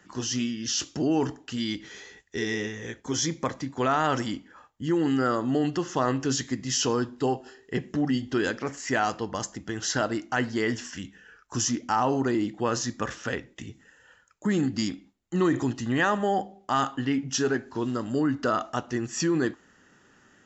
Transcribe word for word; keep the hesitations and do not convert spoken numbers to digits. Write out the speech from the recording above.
così sporchi, eh, così particolari in un mondo fantasy che di solito è pulito e aggraziato. Basti pensare agli elfi, così aurei, quasi perfetti. Quindi noi continuiamo a leggere con molta attenzione